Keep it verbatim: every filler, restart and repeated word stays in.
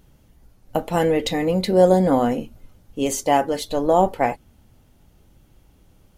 Upon returning to Illinois, he established a law practice.